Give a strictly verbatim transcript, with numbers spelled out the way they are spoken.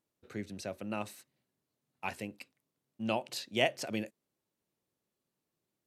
proved himself enough? I think not yet. I mean,